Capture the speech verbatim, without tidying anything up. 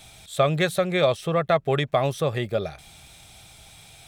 ସଙ୍ଗେ ସଙ୍ଗେ ଅସୁରଟା ପୋଡ଼ି ପାଉଁଶ ହେଇଗଲା ।